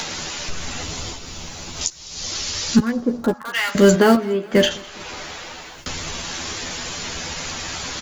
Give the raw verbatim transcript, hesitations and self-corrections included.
Мальчик, который обуздал ветер.